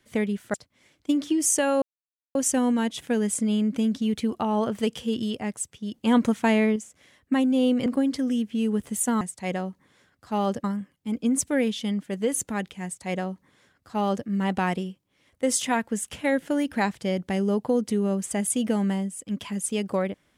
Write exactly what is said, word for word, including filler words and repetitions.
thirty-first. Thank you so, so much for listening. Thank you to all of the K E X P amplifiers. My name is going to leave you with a song title called An inspiration for this podcast title called My Body. This track was carefully crafted by local duo Ceci Gomez and Cassia Gordon.